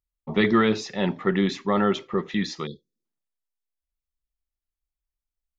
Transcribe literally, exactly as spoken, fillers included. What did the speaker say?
vigorous and produce runners profusely.